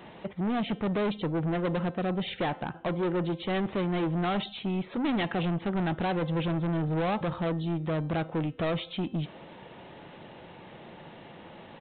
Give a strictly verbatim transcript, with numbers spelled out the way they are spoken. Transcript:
Zmienia się podejście głównego bohatera do świata. Od jego dziecięcej naiwności i sumienia każącego naprawiać wyrządzone zło dochodzi do braku litości i